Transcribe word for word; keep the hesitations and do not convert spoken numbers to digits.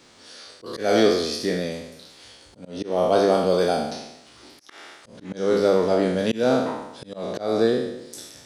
porque la diócesis tiene, nos lleva, va llevando adelante. Lo primero es daros la bienvenida, señor alcalde,